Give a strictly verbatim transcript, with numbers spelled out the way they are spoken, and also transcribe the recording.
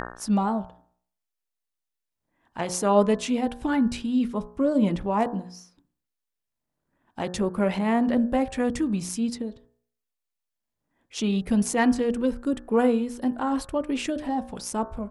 smiled. I saw that she had fine teeth of brilliant whiteness. I took her hand and begged her to be seated. She consented with good grace and asked what we should have for supper.